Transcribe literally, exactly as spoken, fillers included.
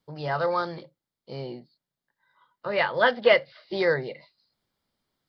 The other one is, oh yeah, let's get serious.